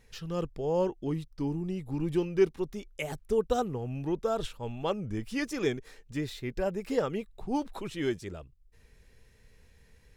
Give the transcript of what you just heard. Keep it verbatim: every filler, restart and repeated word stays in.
শোনার পর ওই তরুণী গুরুজনদের প্রতি এতটা নম্রতা আর সম্মান দেখিয়েছিলেন যে সেটা দেখে আমি খুব খুশি হয়েছিলাম।